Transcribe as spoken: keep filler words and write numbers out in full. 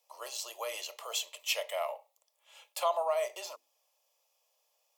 grisly ways a person can check out. Tom Araya isn't